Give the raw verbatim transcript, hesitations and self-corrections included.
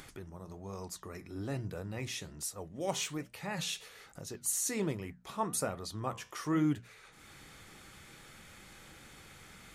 been one of the world's great lender nations, awash with cash as it seemingly pumps out as much crude